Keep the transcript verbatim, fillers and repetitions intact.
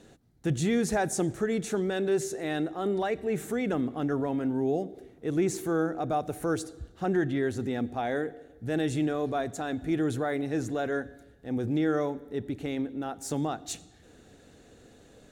The Jews had some pretty tremendous and unlikely freedom under Roman rule, at least for about the first hundred years of the empire. Then, as you know, by the time Peter was writing his letter, and with Nero, it became not so much.